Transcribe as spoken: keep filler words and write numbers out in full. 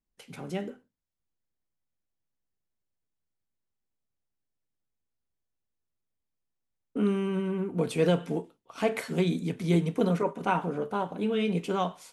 挺常见的。嗯，我觉得不还可以，也也你不能说不大或者说大吧，因为你知道，